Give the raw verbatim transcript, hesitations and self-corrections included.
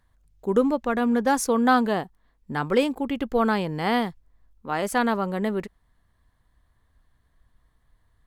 குடும்ப படம்னு தான் சொன்னாங்க, நம்மளையும் கூட்டிட்டு போனா என்ன? வயசானவங்கன்னு விட்